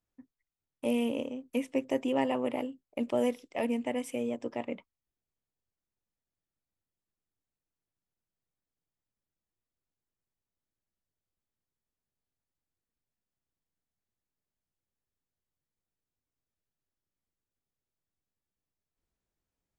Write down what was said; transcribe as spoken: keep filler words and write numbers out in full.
eh, expectativa laboral, el poder orientar hacia ella tu carrera.